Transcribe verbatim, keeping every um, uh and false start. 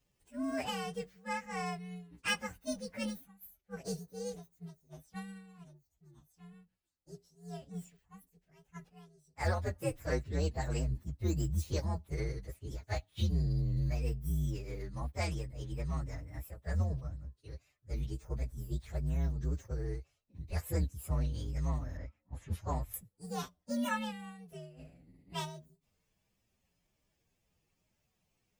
pour euh, de pouvoir euh, apporter des connaissances pour éviter les stigmatisations, les discriminations et puis euh, les souffrances qui pourraient être un peu allégées. Alors on peut peut-être euh, Chloé parler un petit peu des différentes, euh, parce qu'il n'y a pas qu'une maladie euh, mentale, il y en a évidemment un, un certain nombre. Hein, donc euh, on a vu les traumatisés crâniens ou d'autres euh, personnes qui sont évidemment euh, en souffrance. Il y a énormément de maladies